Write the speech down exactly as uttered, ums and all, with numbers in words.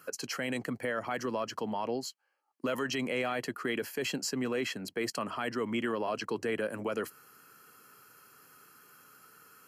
to train and compare hydrological models, leveraging A I to create efficient simulations based on hydrometeorological data and weather